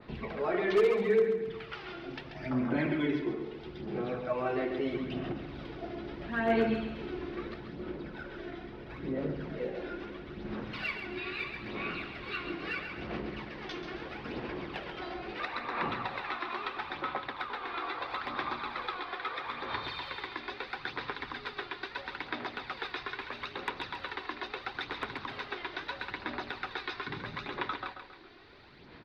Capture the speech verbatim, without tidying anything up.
What are you doing here? I'm trying to read school. No, come on, let's see. Hi. Yes, yes.